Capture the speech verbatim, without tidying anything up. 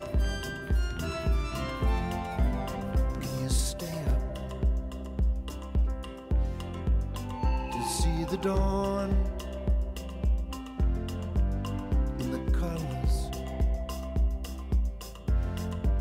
you stay up to see the dawn in the colors